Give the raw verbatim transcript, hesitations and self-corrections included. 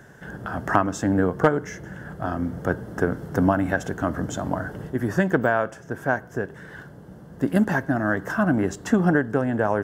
uh, promising new approach, um, but the, the money has to come from somewhere. If you think about the fact that the impact on our economy is two hundred billion dollars